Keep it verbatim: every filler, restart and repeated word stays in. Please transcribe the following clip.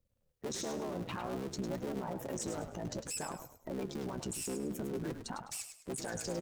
This show will empower you to live your life as your authentic self and make you want to sing from the rooftops. The Star Study